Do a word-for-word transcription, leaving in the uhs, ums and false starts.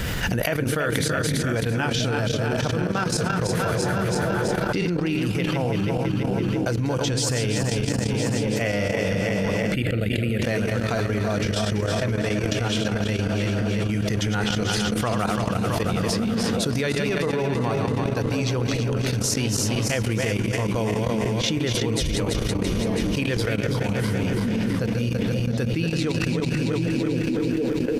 And Evan Ferguson, who at a national level would have a massive profile, didn't really hit home as much as, say, uh, people like Leah Bell and Kyle Ray Rogers, who are M M A, international M M A, youth internationals from Rathmore and affiliates. So the idea of a role model that these young people can see every day or go, oh, she lives one street over from me, he lives around the corner from me, that, the, that these young people